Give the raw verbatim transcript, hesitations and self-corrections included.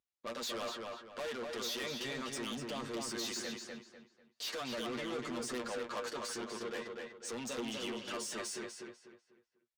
私はパイロット支援啓発インターフェースシステム。機関がより多くの成果を獲得することで存在意義を達成する。